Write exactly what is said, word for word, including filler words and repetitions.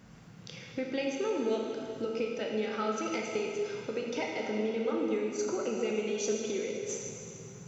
Replacement work located near housing estates will be kept at a minimum during school examination periods.